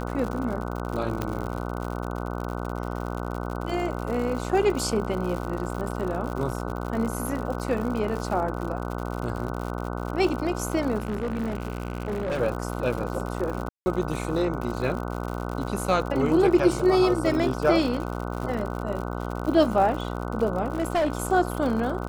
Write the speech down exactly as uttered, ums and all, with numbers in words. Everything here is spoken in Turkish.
yapıyor değil mi? Aynen öyle. Ve e, şöyle bir şey deneyebiliriz mesela. Nasıl? Hani sizi atıyorum bir yere çağırdılar. Hı hı. Ve gitmek istemiyorsunuz. O gün evde evet, evet. Atıyorum. Bunu bir düşüneyim diyeceğim. İki saat hani boyunca bunu bir düşüneyim demek değil. Evet, evet. Bu da var. Bu da var. Mesela iki saat sonra